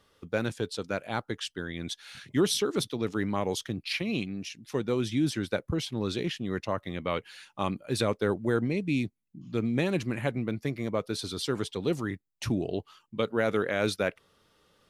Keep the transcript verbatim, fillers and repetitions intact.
the benefits of that app experience, your service delivery models can change for those users. That personalization you were talking about um, is out there, where maybe the management hadn't been thinking about this as a service delivery tool, but rather as that